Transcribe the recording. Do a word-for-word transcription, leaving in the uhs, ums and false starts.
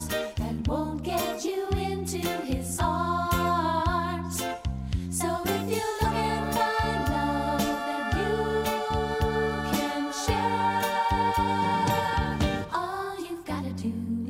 that won't get you into his arms. So if you look and find love that you can share, all you've got to do